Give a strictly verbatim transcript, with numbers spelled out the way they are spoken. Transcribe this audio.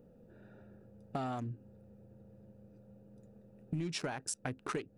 um, new tracks, I'd create